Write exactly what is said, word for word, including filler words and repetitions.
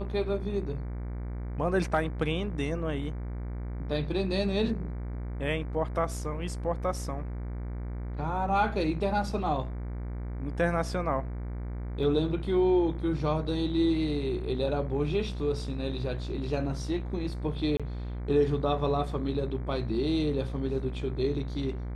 O que é da vida? Mano, ele tá empreendendo aí. Tá empreendendo ele? É, importação e exportação. Caraca, internacional. Internacional. Eu lembro que o, que o Jordan, ele, ele era bom gestor, assim, né? Ele já, ele já nascia com isso, porque ele ajudava lá a família do pai dele, a família do tio dele, que